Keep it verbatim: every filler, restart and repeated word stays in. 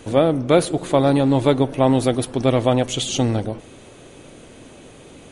bez uchwalenia nowego planu zagospodarowania przestrzennego.